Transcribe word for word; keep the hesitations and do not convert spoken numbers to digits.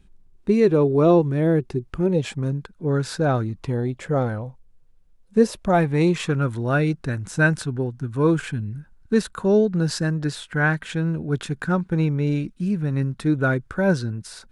be it a well-merited punishment or a salutary trial. This privation of light and sensible devotion, this coldness and distraction which accompany me even into thy presence,